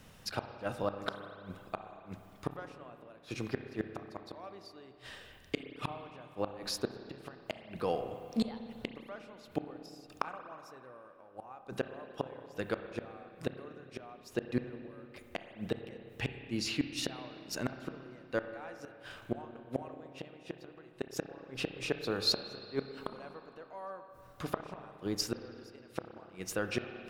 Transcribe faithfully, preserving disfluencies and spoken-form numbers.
it's college athletics, um, professional athletics, which I'm curious to hear your thoughts on. So obviously, in college athletics, there's a different end goal. Yeah. In professional sports, I don't want to say there are a lot, but there are players that go to job, that go to their jobs, they do their work, and they get paid these huge salaries, and that's really it. There are guys that want to, want to win championships. Everybody thinks they want to win championships or says they do, whatever, but there are professional athletes that are just in it for the money. It's their job.